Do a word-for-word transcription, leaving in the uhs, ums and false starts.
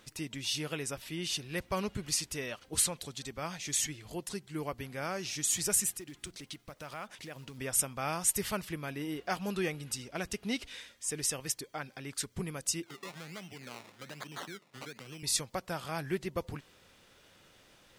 de gérer les affiches, les panneaux publicitaires. Au centre du débat, je suis Rodrigue Leroy Benga, je suis assisté de toute l'équipe Patara, Claire Ndombea Samba, Stéphane Flemale et Armando Yanguindi. À la technique, c'est le service de Anne-Alex Pounemati et Orman Nambona. Mesdames et messieurs, vous êtes dans l'émission Patara, le débat politique.